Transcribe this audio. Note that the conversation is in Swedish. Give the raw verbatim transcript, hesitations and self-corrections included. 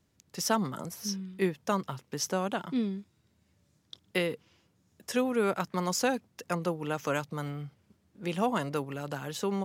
tillsammans mm. utan att bli störda. Mm. Eh, tror du att man har sökt en doula för att man vill ha en doula där, så